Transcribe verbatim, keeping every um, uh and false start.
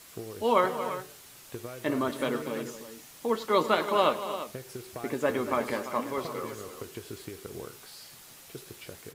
Or, in a much better place, horse girls dot club. Because I do a podcast called Horse Girls. Just to see if it works. Just to check it.